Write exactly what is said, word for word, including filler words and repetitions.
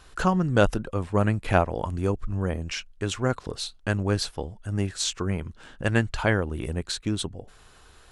A common method of running cattle on the open range is reckless and wasteful in the extreme and entirely inexcusable.